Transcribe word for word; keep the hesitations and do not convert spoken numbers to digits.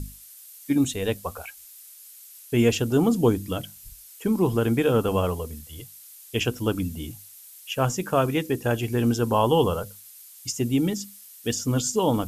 Gülümseyerek bakar. Ve yaşadığımız boyutlar, tüm ruhların bir arada var olabildiği, yaşatılabildiği, şahsi kabiliyet ve tercihlerimize bağlı olarak istediğimiz ve sınırsız olana